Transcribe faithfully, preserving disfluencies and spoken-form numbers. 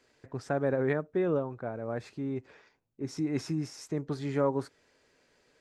Com o Cyber era bem apelão, cara. Eu acho que esse- esses tempos de jogos